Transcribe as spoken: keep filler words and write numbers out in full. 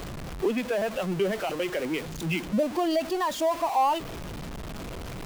उसी तहत हम जो है कार्रवाई करेंगे। जी बिल्कुल, लेकिन अशोक ऑल